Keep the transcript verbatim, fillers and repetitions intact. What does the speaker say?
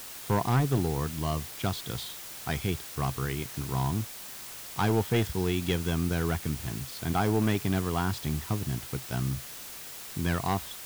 For I, the Lord, love justice. I hate robbery and wrong. I will faithfully give them their recompense, and I will make an everlasting covenant with them. Their off